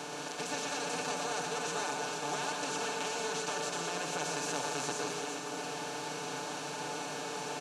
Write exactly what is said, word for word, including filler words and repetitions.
Guess I just gotta take off wrath. What is wrath? Wrath is when anger starts to manifest itself physically.